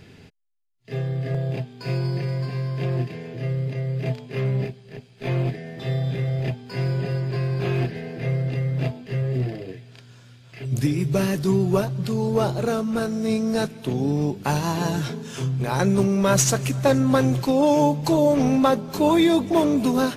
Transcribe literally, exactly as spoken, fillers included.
Di ba duwa-duwa raman nga tua, nganong masakitan man ko kung magkuyog mong duha.